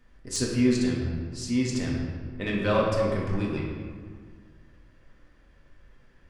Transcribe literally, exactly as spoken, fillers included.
It suffused him, seized him, and enveloped him completely.